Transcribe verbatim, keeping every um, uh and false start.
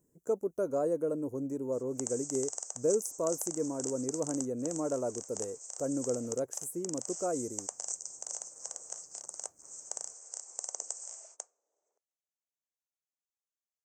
ಚಿಕ್ಕಪುಟ್ಟ ಗಾಯಗಳನ್ನು ಹೊಂದಿರುವ ರೋಗಿಗಳಿಗೆ ಬೆಲ್ಸ್ ಪಾಲ್ಸಿಗೆ ಮಾಡುವ ನಿರ್ವಹಣೆಯನ್ನೇ ಮಾಡಲಾಗುತ್ತದೆ. ಕಣ್ಣುಗಳನ್ನು ರಕ್ಷಿಸಿ ಮತ್ತು ಕಾಯಿರಿ.